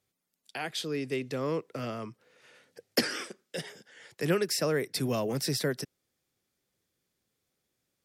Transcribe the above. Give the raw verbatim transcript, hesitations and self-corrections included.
actually they don't um, they don't accelerate too well once they start to